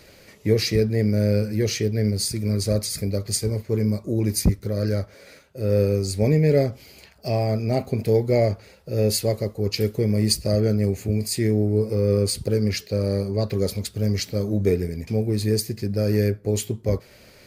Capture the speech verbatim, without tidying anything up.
još jednim, još jednim signalizacijskim, dakle, semaforima u ulici Kralja Zvonimira, a nakon toga svakako očekujemo i stavljanje u funkciju spremišta, vatrogasnog spremišta u Beljevini. Mogu izvijestiti da je postupak